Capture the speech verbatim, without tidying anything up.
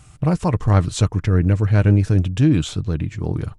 But I thought a private secretary never had anything to do, said Lady Julia.